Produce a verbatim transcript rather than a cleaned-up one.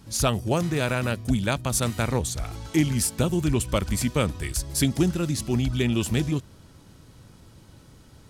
San Juan de Arana, Cuilapa, Santa Rosa. El listado de los participantes se encuentra disponible en los medios